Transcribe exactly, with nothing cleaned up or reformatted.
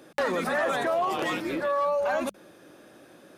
Let's go, baby girl.